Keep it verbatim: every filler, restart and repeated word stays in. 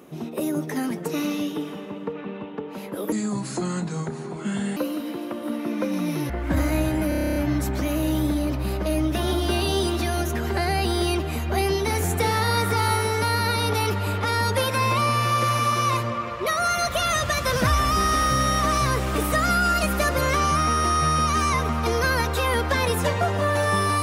It will come a day. We will find a way. Violins playing and the angels crying. When the stars align, then I'll be there. No one will care about the love, 'cause all is still in love, and all I care about is you.